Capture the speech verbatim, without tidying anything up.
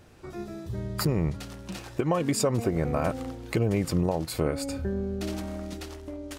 Hmm. There might be something in that. Gonna need some logs first.